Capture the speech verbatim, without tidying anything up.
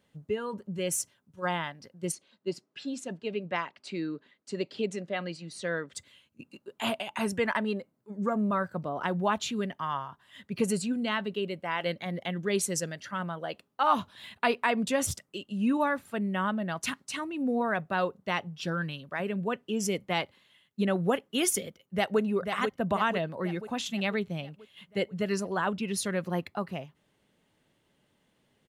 build this brand, this this piece of giving back to to the kids and families you served has been, I mean, remarkable. I watch you in awe because as you navigated that and and, and racism and trauma, like, oh, I, I'm just, you are phenomenal. T- tell me more about that journey, right? And what is it that, you know, what is it that when you're at the bottom or you're questioning everything that, that has allowed you to sort of like, okay,